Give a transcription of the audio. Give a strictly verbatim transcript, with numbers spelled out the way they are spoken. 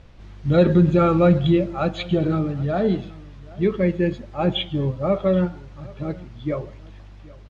Дарбанзаалакгьы ацәгьарала иааиз, иҟаиҵаз ацәгьоура аҟара аҭак иоуеит.